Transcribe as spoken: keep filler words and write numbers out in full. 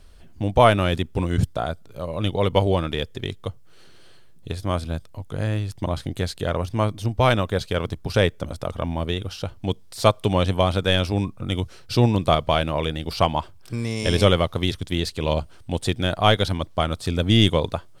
mun paino ei tippunut yhtään, että olipa huono dieettiviikko. Ja sitten mä olin silleen, että okei, sitten mä lasken keskiarvoa. Sitten mä, sun paino keskiarvo tippui seitsemänsataa grammaa viikossa, mutta sattumoisin vaan se teidän sun, niinku, sunnuntaipaino oli niinku sama. Niin. Eli se oli vaikka viisikymmentäviisi kiloa, mutta sitten ne aikaisemmat painot siltä viikolta